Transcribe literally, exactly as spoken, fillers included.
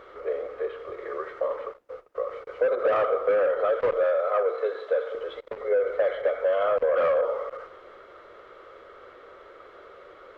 being basically irresponsible in the process. What about the Barrett? I thought, uh, how was his testing? Does he think we have a tax cut now? Or no.